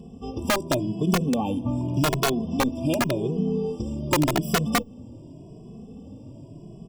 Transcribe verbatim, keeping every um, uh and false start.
Sâu tận của nhân loại lần đầu được hé mở. Cùng những phân tích